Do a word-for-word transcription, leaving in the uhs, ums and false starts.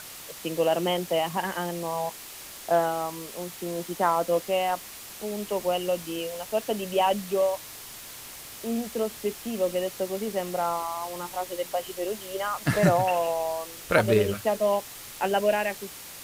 singolarmente hanno um, un significato, che è appunto quello di una sorta di viaggio introspettivo, che detto così sembra una frase del Baci Perugina, però abbiamo iniziato a lavorare a questo